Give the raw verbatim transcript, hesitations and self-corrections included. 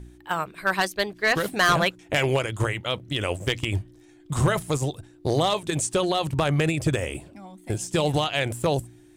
um, her husband, Griff, Griff Malik. Yeah. And what a great, uh, you know, Vicki. Griff was loved and still loved by many today. Oh, thank and still you. Lo- and still